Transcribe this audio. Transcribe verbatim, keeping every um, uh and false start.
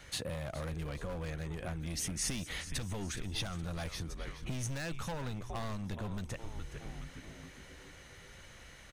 uh, or anyway Galway and, and U C C to vote in Shannon elections. He's now calling on the government to